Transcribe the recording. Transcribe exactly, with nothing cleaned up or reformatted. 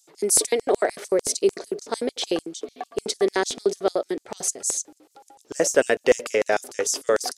and strengthen our efforts to include climate change into the national development process. Less than a decade after its first